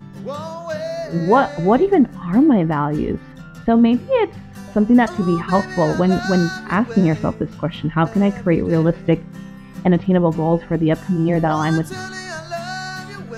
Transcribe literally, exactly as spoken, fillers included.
what what even are my values? So maybe it's something that could be helpful when, when asking yourself this question. How can I create realistic and attainable goals for the upcoming year that align with